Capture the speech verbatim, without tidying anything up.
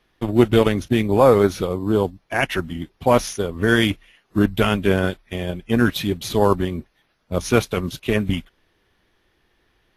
of wood buildings being low is a real attribute, plus the very redundant and energy absorbing uh, systems can be